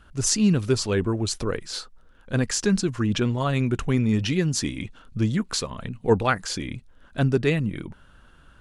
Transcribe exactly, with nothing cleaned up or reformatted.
The scene of this labor was Thrace, an extensive region lying between the Aegean Sea, the Euxine or Black Sea, and the Danube.